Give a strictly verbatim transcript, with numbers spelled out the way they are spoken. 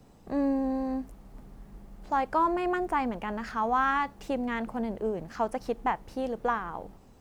อืมพลอยก็ไม่มั่นใจเหมือนกันนะคะว่าทีมงานคนอื่นๆเขาจะคิดแบบพี่หรือเปล่า